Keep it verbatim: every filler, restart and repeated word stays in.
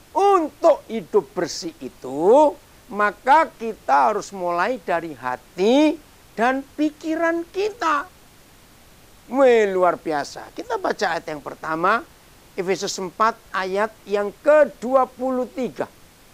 Untuk hidup bersih itu, maka kita harus mulai dari hati dan pikiran kita. Wih, luar biasa. Kita baca ayat yang pertama, Efesus empat ayat yang ke dua puluh tiga.